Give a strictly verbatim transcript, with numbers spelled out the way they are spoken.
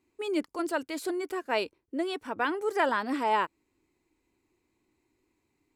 Minute कनसाल्टेसननि थाखाय नों एफाबां बुरजा लानो हाया!